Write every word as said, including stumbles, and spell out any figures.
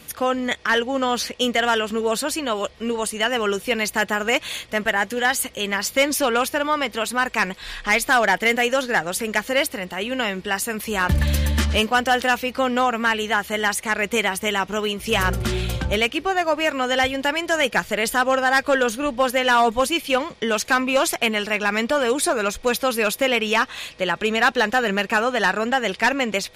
con algunos intervalos nubosos y nubosidad de evolución esta tarde. Temperaturas en ascenso. Los termómetros marcan a esta hora treinta y dos grados en Cáceres, treinta y uno en Plasencia. En cuanto al tráfico, normalidad en las carreteras de la provincia. El equipo de gobierno del Ayuntamiento de Cáceres abordará con los grupos de la oposición los cambios en el reglamento de uso de los puestos de hostelería de la primera planta del mercado de la Ronda del Carmen, después